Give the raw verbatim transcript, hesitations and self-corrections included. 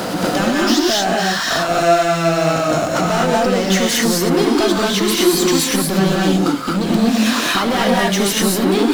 Потому что оборотное чувство вины, каждое чувство чувство двойник. А чувство вины